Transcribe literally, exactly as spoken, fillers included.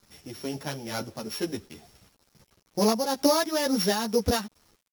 e foi encaminhado para o C D P. O laboratório era usado para